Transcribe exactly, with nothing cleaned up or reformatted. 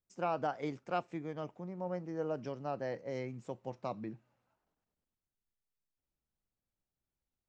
strada e il traffico in alcuni momenti della giornata è, è insopportabile.